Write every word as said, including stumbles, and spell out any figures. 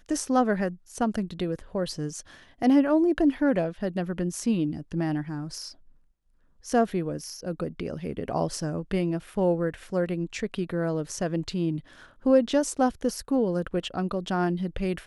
This lover had something to do with horses, and had only been heard of, had never been seen at the manor house. Sophie was a good deal hated also, being a forward, flirting, tricky girl of seventeen, who had just left the school at which Uncle John had paid